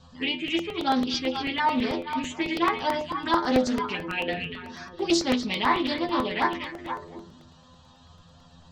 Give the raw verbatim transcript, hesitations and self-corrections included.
Üreticisi olan işletmelerle müşteriler arasında aracılık yaparlar. Bu işletmeler genel olarak